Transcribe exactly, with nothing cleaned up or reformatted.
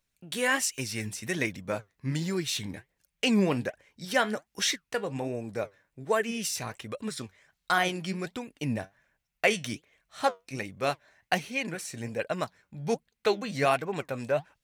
gas ꯑꯦꯖꯦꯟꯁꯤꯗ ꯂꯩꯔꯤꯕ ꯃꯤꯑꯣꯏꯁꯤꯡꯅ ꯑꯩꯉꯣꯟꯗ ꯌꯥꯝꯅ ꯎꯁꯤꯠꯇꯕ ꯃꯑꯣꯡꯗ ꯋꯥꯔꯤ ꯁꯥꯈꯤꯕ ꯑꯃꯁꯨꯡ ꯑꯥꯏꯟꯒꯤ ꯃꯇꯨꯡ ꯏꯟꯅ ꯑꯩꯒꯤ ꯍꯛ ꯂꯩꯕ ꯑꯍꯦꯟꯕ ꯁꯤꯂꯤꯟꯗꯔ ꯑꯃ ꯕꯨꯛ ꯇꯧꯕ ꯌꯥꯗꯕ ꯃꯇꯝꯗ